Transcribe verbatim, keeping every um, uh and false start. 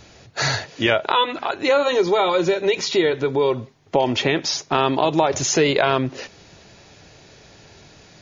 Yeah. Um, the other thing as well is that next year at the World Bomb Champs, um, I'd like to see... Um,